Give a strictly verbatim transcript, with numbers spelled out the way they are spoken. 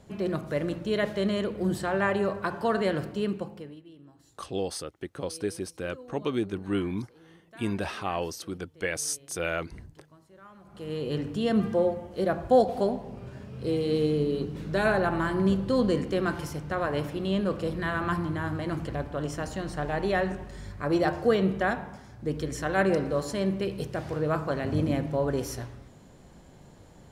nos permitiera tener un salario acorde a los tiempos que vivimos. Closet, because this is the, probably the room in the house with the best... Uh... Que el tiempo era poco, eh, dada la magnitud del tema que se estaba definiendo, que es nada más ni nada menos que la actualización salarial, habida cuenta de que el salario del docente está por debajo de la línea de pobreza.